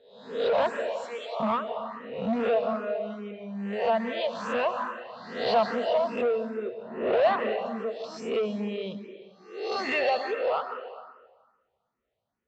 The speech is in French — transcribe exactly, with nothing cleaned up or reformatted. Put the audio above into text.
C'est moi, nous avons les années et tout ça. J'ai l'impression que ouais, on est toujours tous des, des amis, quoi.